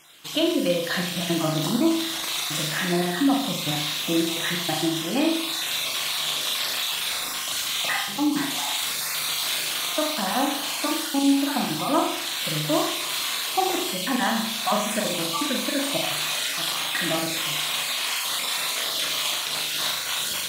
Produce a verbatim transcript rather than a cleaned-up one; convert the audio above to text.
게임에 가게 되는 거거든요. 이제 간을 한번 보세요. 이렇게 간 빠진 뒤에 똥 맞아요. 쪽발 똥똥 뜯어가는 거, 그리고 콩쿠치 하나 넣어주셔도 팁을 쓸게요. 그 넣어주세요.